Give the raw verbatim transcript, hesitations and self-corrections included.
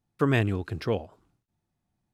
for manual control.